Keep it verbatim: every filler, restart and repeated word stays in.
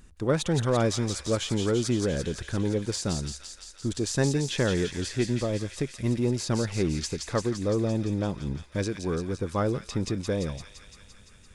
The western horizon was blushing rosy red at the coming of the sun, whose descending chariot was hidden by the thick Indian summer haze that covered lowland and mountain, as it were, with a violet-tinted veil.